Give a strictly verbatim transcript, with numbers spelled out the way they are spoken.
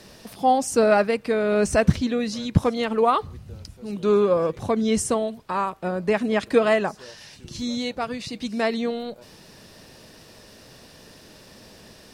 France euh, avec euh, sa trilogie Première Loi, donc de euh, Premier Sang à euh, Dernière Querelle, qui est paru chez Pygmalion.